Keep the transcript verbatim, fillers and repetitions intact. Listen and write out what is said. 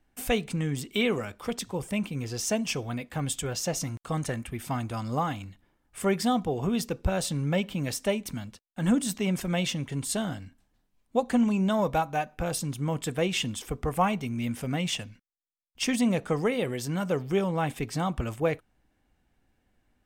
Fake news era, critical thinking is essential when it comes to assessing content we find online. For example, who is the person making a statement, and who does the information concern? What can we know about that person's motivations for providing the information? Choosing a career is another real-life example of where